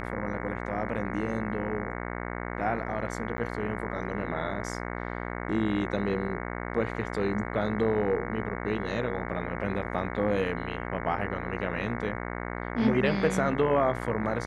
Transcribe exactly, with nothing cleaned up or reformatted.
forma en la cual estaba aprendiendo, tal. Ahora siento que estoy enfocándome más y también pues que estoy buscando mi propio dinero como para no depender tanto de mis papás económicamente. Como ir Ujú. empezando a formar